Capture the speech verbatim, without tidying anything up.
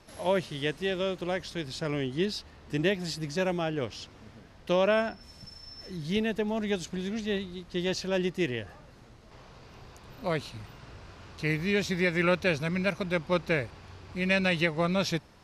Όχι, γιατί εδώ τουλάχιστον η Θεσσαλονικής την έκθεση την ξέραμε αλλιώς. Mm-hmm. Τώρα γίνεται μόνο για τους πολιτικούς και για συλλαλητήρια. Όχι. Και ιδίως οι διαδηλωτές να μην έρχονται ποτέ. Είναι ένα γεγονός.